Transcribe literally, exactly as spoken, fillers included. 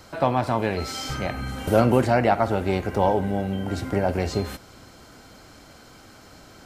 Thomas Novelis, ya. Kebetulan gue di sana diangkat sebagai ketua umum disiplin agresif.